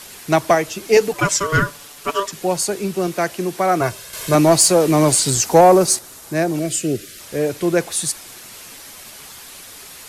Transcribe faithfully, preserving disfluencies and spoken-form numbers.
na parte educacional, que a gente possa implantar aqui no Paraná, na nossa, nas nossas escolas, né, no nosso é, todo ecossistema.